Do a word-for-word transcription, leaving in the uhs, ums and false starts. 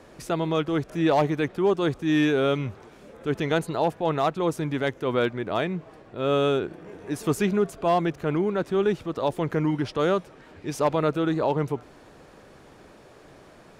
Ich sage mal, durch die Architektur, durch, die, ähm, durch den ganzen Aufbau nahtlos in die Vektorwelt mit ein. Äh, ist für sich nutzbar mit Canoe natürlich, wird auch von Canoe gesteuert, ist aber natürlich auch im Verbund